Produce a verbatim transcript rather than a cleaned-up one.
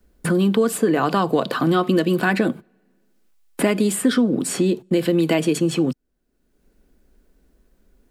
曾经多次聊到过糖尿病的并发症，在第四十五期内分泌代谢星期五